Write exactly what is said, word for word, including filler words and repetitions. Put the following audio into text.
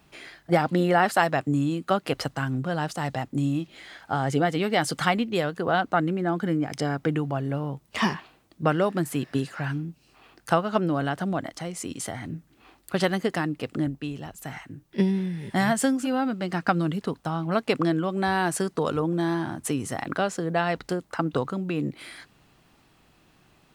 อยากมีไลฟ์สไตล์แบบนี้ก็เก็บสตังค์เพื่อไลฟ์สไตล์แบบนี้เอ่อสิว่าจะยกอย่างสุดท้ายนิดเดียวก็คือว่าตอนนี้มีน้องคนนึงอยากจะไปดูบอลโลกค่ะบอลโลกมันสี่ปีครั้งเขาก็คำนวณแล้วทั้งหมดใช้สี่แสนเพราะฉะนั้นคือการเก็บเงินปีละแสนนะซึ่งที่ว่ามันเป็นการคำนวณที่ถูกต้องแล้วเก็บเงินล่วงหน้าซื้อตั๋วล่วงหน้าสี่แสนก็ซื้อได้ทำตั๋วเครื่องบิน